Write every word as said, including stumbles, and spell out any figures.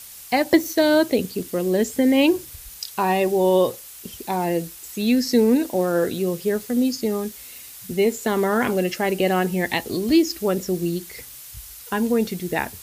episode. Thank you for listening. I will uh, see you soon, or you'll hear from me soon. This summer, I'm going to try to get on here at least once a week. I'm going to do that.